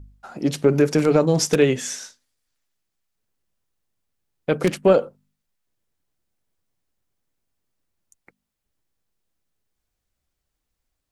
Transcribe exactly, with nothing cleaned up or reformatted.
E, tipo, eu devo ter jogado uns três. É porque, tipo,